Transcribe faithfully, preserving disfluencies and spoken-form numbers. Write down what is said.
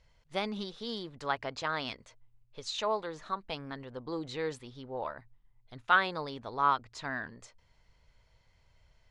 Then he heaved like a giant, his shoulders humping under the blue jersey he wore, and finally the log turned.